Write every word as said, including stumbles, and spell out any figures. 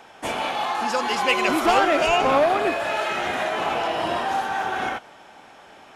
He's on. He's making a he's phone on his call. phone.